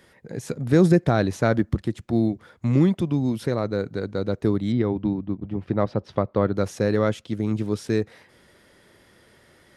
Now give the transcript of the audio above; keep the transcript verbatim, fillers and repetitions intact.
essa- ver os detalhes, sabe? Porque, tipo, muito do, sei lá, da, da, da- da teoria ou do, do- de um final satisfatório da série, eu acho que vem de você